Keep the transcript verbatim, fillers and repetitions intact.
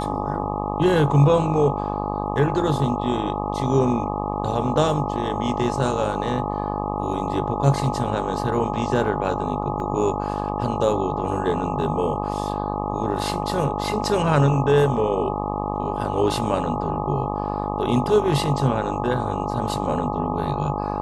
예, 금방 뭐 예를 들어서 이제 지금 다음 다음 주에 미 대사관에 그 이제 복학 신청하면 새로운 비자를 받으니까 그거 한다고 돈을 내는데 뭐 그거를 신청 신청하는데 뭐한 오십만 원 들고 또 인터뷰 신청하는데 한 삼십만 원 들고 해가